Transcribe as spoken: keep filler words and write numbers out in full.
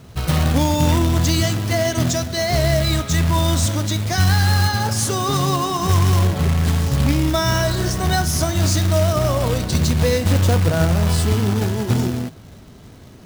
O dia inteiro te odeio, te busco, te caço, mas nos meus sonhos de noite te beijo, te abraço.